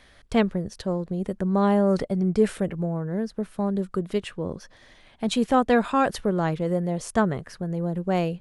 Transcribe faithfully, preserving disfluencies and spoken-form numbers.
Temperance told me that the mild and indifferent mourners were fond of good victuals, and she thought their hearts were lighter than their stomachs when they went away.